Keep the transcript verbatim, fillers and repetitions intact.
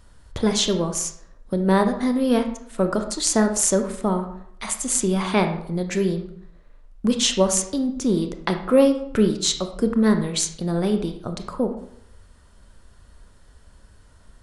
Pleasure was when Madame Henriette forgot herself so far as to see a hen in a dream, which was indeed a grave breach of good manners in a lady of the court.